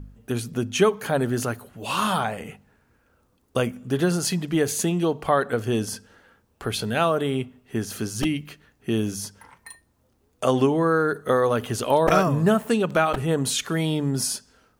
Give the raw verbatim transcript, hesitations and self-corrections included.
there's the joke kind of is like, why? Like, there doesn't seem to be a single part of his personality, his physique, his allure, or like his aura. Oh. Nothing about him screams